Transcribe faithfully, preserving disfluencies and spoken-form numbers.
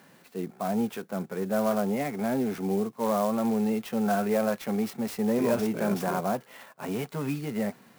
tej pani, čo tam predávala, nejak na ňu žmúrkol a ona mu niečo naliala, čo my sme si nemohli jasne, tam jasne. dávať. A je to vidieť, jak